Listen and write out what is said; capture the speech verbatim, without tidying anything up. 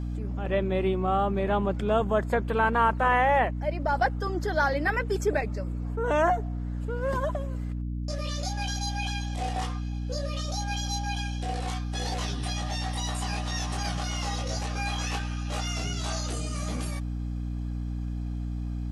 अरे मेरी माँ, मेरा मतलब व्हाट्सएप चलाना आता है। अरे बाबा तुम चला लेना, मैं पीछे बैठ जाऊँ।